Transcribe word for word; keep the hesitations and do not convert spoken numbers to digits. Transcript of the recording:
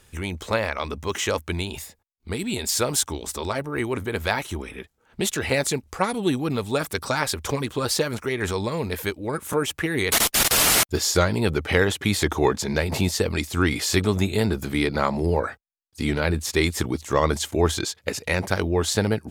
green plant on the bookshelf beneath. Maybe in some schools the library would have been evacuated. Mister Hanson probably wouldn't have left a class of twenty plus seventh graders alone if it weren't first period. The signing of the Paris Peace Accords in nineteen seventy-three signaled the end of the Vietnam War. The United States had withdrawn its forces as anti-war sentiment